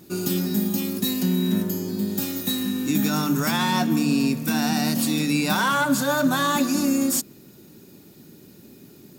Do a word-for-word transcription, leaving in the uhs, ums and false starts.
You're gonna drive me back to the arms of my youth.